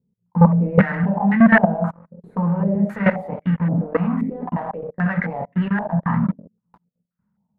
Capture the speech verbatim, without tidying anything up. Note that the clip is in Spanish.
Como actividad recomendada, solo debe hacerse en con prudencia la pesca recreativa a caña.